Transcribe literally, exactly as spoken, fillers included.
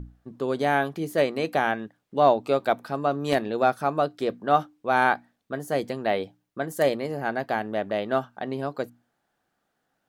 ตัวอย่างที่ใช้ในการเว้าเกี่ยวกับคำว่าเมียนหรือว่าคำว่าเก็บเนาะว่ามันใช้จั่งใดมันใช้ในสถานการณ์แบบใดเนาะอันนี้เราก็